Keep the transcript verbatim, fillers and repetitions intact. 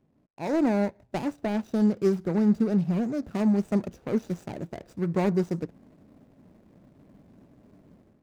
All in all, fast fashion is going to inherently come with some atrocious side effects, regardless of the